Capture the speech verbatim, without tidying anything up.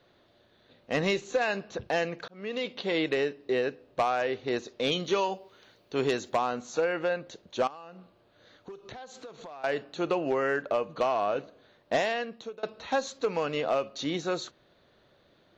And he sent and communicated it by his angel to his bondservant John, who testified to the word of God and to the testimony of Jesus.